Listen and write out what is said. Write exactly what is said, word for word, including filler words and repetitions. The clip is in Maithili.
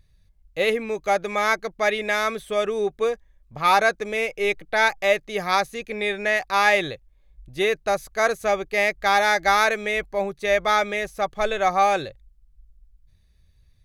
एहि मुकदमाक परिणामस्वरूप भारतमे एक टा ऐतिहासिक निर्णय आयल, जे तस्करसबकेँ कारागारमे पहुँचयबामे सफल रहल।